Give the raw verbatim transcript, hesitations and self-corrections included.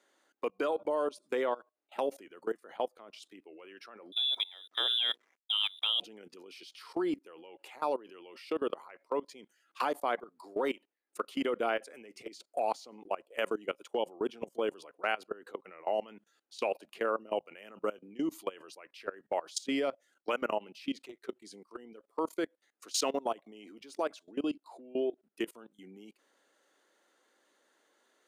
But Belt Bars, they are healthy. They're great for health-conscious people, whether you're trying to indulging in a delicious treat. They're low-calorie, they're low sugar, they're high-protein, high-fiber, great for keto diets, and they taste awesome like ever. You got the twelve original flavors like raspberry, coconut almond, salted caramel, banana bread, new flavors like cherry barcia, lemon almond cheesecake, cookies and cream. They're perfect for someone like me who just likes really cool, different, unique